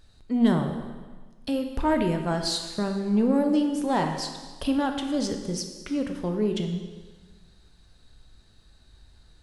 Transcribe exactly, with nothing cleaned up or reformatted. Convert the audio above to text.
No. A party of us from New Orleans last came out to visit this beautiful region.